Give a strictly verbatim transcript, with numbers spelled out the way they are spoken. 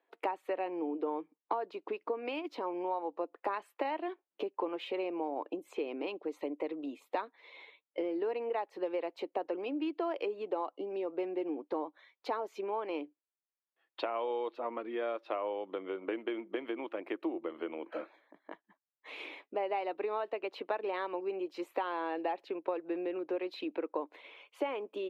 Podcaster a nudo. Oggi qui con me c'è un nuovo podcaster che conosceremo insieme in questa intervista. Eh, lo ringrazio di aver accettato il mio invito e gli do il mio benvenuto. Ciao Simone. Ciao, ciao Maria, ciao, ben, ben, ben, benvenuta anche tu, benvenuta. Beh dai, la prima volta che ci parliamo, quindi ci sta a darci un po' il benvenuto reciproco. Senti,